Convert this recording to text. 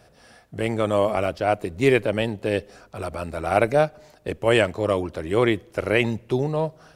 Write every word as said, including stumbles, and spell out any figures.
Vengono allacciate direttamente alla banda larga e poi ancora ulteriori trentuno